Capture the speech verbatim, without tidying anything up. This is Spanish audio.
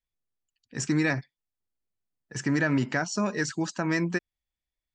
Es que mira, es que mira, mi caso es justamente